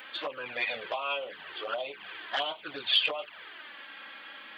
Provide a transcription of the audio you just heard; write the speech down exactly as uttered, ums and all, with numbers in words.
some in the environs, right? After the destruction